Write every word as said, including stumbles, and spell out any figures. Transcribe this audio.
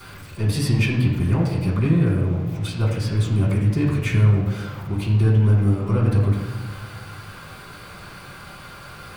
M C, c'est une chaîne qui est payante, qui est câblée. Euh, on considère que les séries sont de meilleure qualité, Preacher ou Walking Dead ou même euh, voilà, Better Call